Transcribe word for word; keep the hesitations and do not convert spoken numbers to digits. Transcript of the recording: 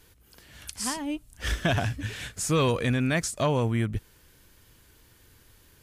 Hi. So in the next hour, we'll be